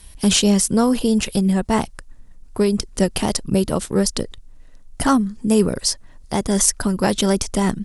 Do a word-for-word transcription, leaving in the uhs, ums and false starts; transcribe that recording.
and she has no hinge in her back," grinned the cat made of worsted. "Come, neighbors, let us congratulate them."